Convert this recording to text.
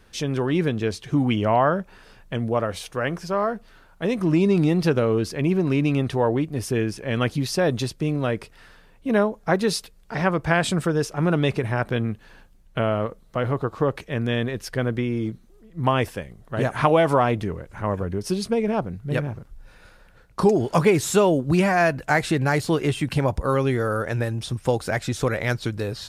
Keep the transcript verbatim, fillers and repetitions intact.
or even just who we are and what our strengths are, I think leaning into those and even leaning into our weaknesses. And like you said, just being like, you know, I just, I have a passion for this. I'm going to make it happen uh, by hook or crook. And then it's going to be my thing, right? Yep. However I do it, however I do it. So just make it happen. Make yep. it happen. Cool. Okay, so we had actually a nice little issue came up earlier, and then some folks actually sort of answered this.